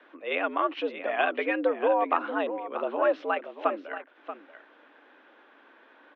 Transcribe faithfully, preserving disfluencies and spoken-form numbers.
The monstrous bear began to roar behind me with a voice like thunder.